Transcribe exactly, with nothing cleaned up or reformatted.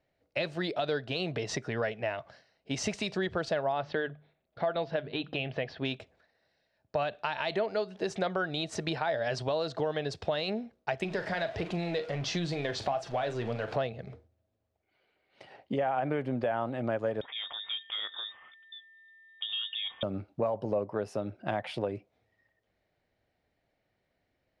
every other game basically right now. He's sixty-three percent rostered. Cardinals have eight games next week. But I, I don't know that this number needs to be higher. As well as Gorman is playing, I think they're kind of picking and choosing their spots wisely when they're playing him. Yeah, I moved him down in my latest. Um, well below Grissom, actually.